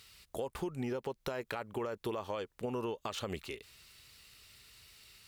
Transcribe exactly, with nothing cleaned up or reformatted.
কঠোর নিরাপত্তায় কাঠগড়ায় তোলা হয় পনেরো আসামিকে।